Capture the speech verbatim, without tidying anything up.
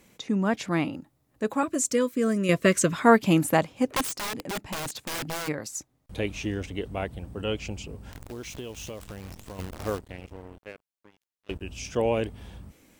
too much rain. The crop is still feeling the effects of hurricanes that hit the state in the past five years. It takes years to get back into production, so we're still suffering from hurricanes where we have completely destroyed.